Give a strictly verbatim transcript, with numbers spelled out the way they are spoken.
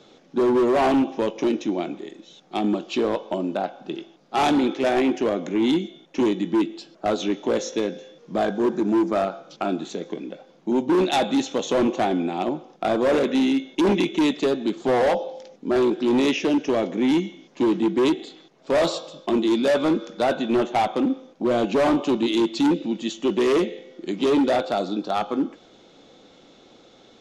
They will run for twenty-one days and mature on that day. I'm inclined to agree to a debate as requested by both the mover and the seconder. We've been at this for some time now. I've already indicated before my inclination to agree to a debate. First, on the eleventh, that did not happen. We adjourned to the eighteenth, which is today. Again, that hasn't happened.